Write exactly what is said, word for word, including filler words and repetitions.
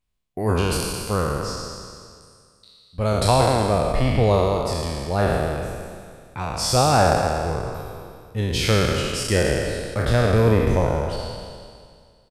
or just friends. But I'm talking about people I want to do life with, outside of work, in church, schedules, accountability partners.